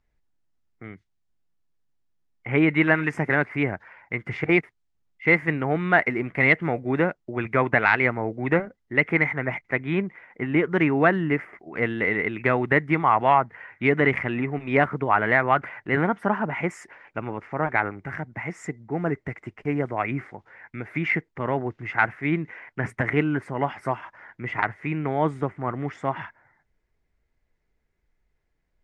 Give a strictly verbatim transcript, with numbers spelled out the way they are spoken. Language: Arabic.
مم. هي دي اللي انا لسه هكلمك فيها. انت شايف شايف ان هما الامكانيات موجوده والجوده العاليه موجوده، لكن احنا محتاجين اللي يقدر يولف ال- ال- الجودات دي مع بعض، يقدر يخليهم ياخدوا على لعب بعض. لان انا بصراحه بحس لما بتفرج على المنتخب بحس الجمل التكتيكيه ضعيفه، مفيش الترابط، مش عارفين نستغل صلاح صح، مش عارفين نوظف مرموش صح.